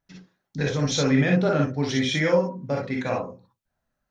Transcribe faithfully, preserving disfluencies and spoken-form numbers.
des d'on s'alimenten en posició vertical.